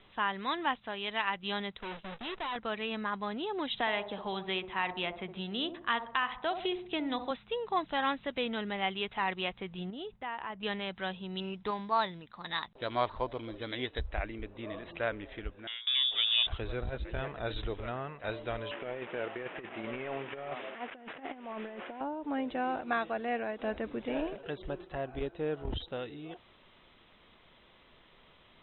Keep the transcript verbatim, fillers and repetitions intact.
سلمان و سایر ادیان توحیدی درباره مبانی مشترک حوزه تربیت دینی از اهدافی است که نخستین کنفرانس بین‌المللی تربیت دینی در ادیان ابراهیمی دنبال می‌کند. جمال خضر من جمعیت التعلیم الدینی الاسلامی فی لبنان. خضر هستم از لبنان، از دانشگاه تربیت دینی اونجا. از دانشگاه امام رضا ما اینجا مقاله ارائه داده بودیم. قسمت تربیت روستایی.